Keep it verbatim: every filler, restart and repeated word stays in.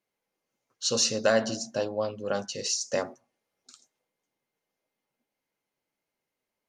Sociedade de Taiwan durante esse tempo